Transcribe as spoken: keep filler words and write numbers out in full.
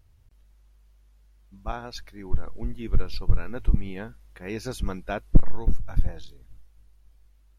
Va escriure un llibre sobre anatomia que és esmentat per Ruf Efesi.